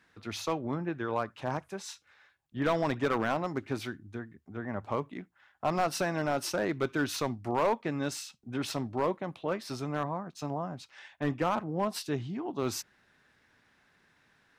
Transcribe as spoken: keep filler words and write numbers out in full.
but they're so wounded, they're like cactus. You don't want to get around them because they're they're they're going to poke you. I'm not saying they're not saved, but there's some brokenness, there's some broken places in their hearts and lives. And God wants to heal those.